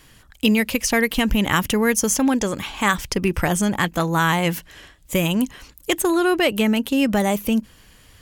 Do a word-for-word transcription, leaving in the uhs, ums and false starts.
in your Kickstarter campaign afterwards, so someone doesn't have to be present at the live thing. It's a little bit gimmicky, but I think